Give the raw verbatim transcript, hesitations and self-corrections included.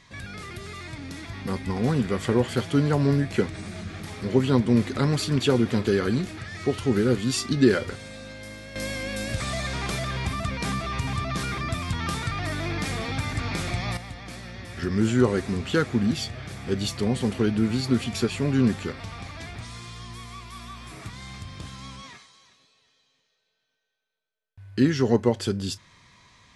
Maintenant, il va falloir faire tenir mon nuque. On revient donc à mon cimetière de quincaillerie pour trouver la vis idéale. Je mesure avec mon pied à coulisse la distance entre les deux vis de fixation du nuque. Et je reporte cette distance.